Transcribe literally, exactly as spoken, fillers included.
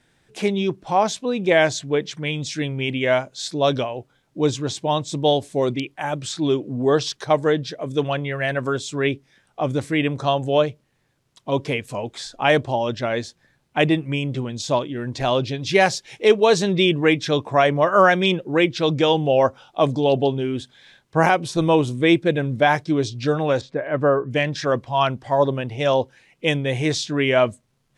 Can you possibly guess which mainstream media sluggo was responsible for the absolute worst coverage of the one-year anniversary of the Freedom Convoy? Okay, folks, I apologize. I didn't mean to insult your intelligence. Yes, it was indeed Rachel Crymore, or I mean Rachel Gilmore of Global News, perhaps the most vapid and vacuous journalist to ever venture upon Parliament Hill in the history of